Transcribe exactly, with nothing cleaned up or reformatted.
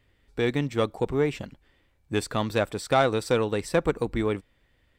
Bergen Drug Corporation. This comes after Skyler settled a separate opioid